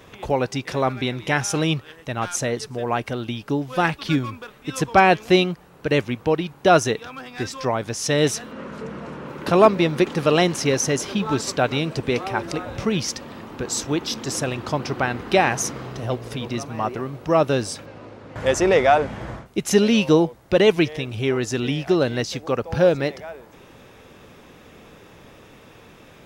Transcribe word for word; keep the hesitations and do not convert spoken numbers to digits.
quality Colombian gasoline, then I'd say it's more like a legal vacuum. It's a bad thing, but everybody does it, this driver says. Colombian Victor Valencia says he was studying to be a Catholic priest, but switched to selling contraband gas to help feed his mother and brothers. Es ilegal. It's illegal, but everything here is illegal unless you've got a permit.